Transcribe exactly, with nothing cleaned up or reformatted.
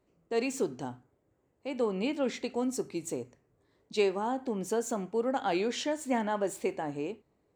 तरीसुद्धा हे दोन्ही दृष्टिकोन चुकीचे आहेत. जेव्हा तुमचं संपूर्ण आयुष्यच ध्यानावस्थेत आहे